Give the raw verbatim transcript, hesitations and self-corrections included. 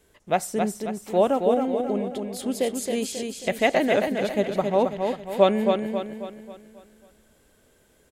Was sind, was sind Forderungen und, und zusätzlich erfährt eine Öffentlichkeit überhaupt von, von, von